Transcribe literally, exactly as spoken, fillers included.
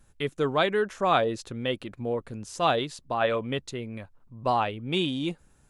If the writer tries to make it more concise by omitting "by me,"